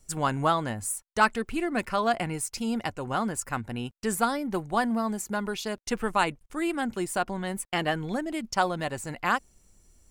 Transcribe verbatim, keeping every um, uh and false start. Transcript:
One Wellness. Doctor Peter McCullough and his team at The Wellness Company designed the One Wellness membership to provide free monthly supplements and unlimited telemedicine access.